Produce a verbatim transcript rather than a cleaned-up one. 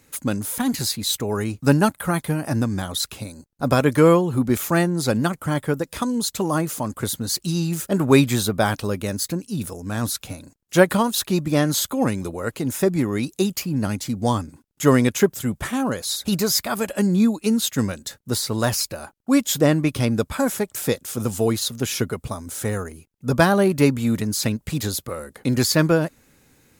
fantasy story, The Nutcracker and the Mouse King, about a girl who befriends a nutcracker that comes to life on Christmas Eve and wages a battle against an evil Mouse King. Tchaikovsky began scoring the work in February eighteen ninety-one. During a trip through Paris, he discovered a new instrument, the celesta, which then became the perfect fit for the voice of the Sugar Plum Fairy. The ballet debuted in Saint Petersburg in December